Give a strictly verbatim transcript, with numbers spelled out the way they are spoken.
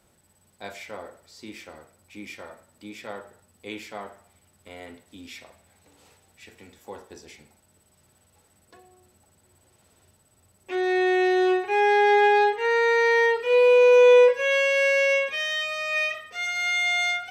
F sharp, C sharp, G sharp, D sharp, A sharp, and E sharp. Shifting to fourth position.